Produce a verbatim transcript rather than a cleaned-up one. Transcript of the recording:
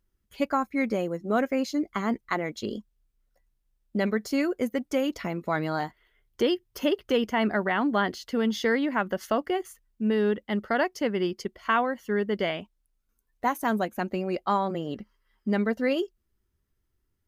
Kick off your day with motivation and energy. Number two is the daytime formula. Day- take daytime around lunch to ensure you have the focus, mood, and productivity to power through the day. That sounds like something we all need. Number three,